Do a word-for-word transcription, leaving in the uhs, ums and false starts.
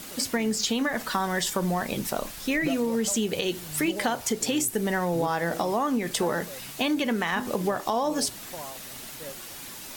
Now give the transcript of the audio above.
Springs Chamber of Commerce for more info. Here you will receive a free cup to taste the mineral water along your tour and get a map of where all the